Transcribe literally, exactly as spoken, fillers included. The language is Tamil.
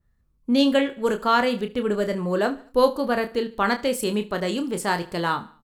நீங்கள் ஒரு காரை விட்டுவிடுவதன் மூலம் போக்குவரத்தில் பணத்தை சேமிப்பதையும் விசாரிக்கலாம்.